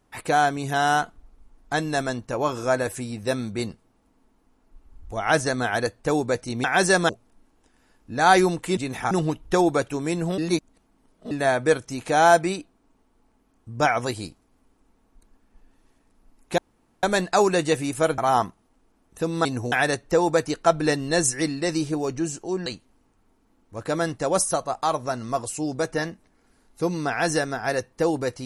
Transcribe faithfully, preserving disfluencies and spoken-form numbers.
أحكامها أن من توغل في ذنب وعزم على التوبة من عزم لا يمكن جنحانه التوبة منه إلا بارتكاب بعضه، كمن أولج في فرد حرام ثم منه على التوبة قبل النزع الذي هو جزء لي، وكمن توسط أرضا مغصوبة ثم عزم على التوبة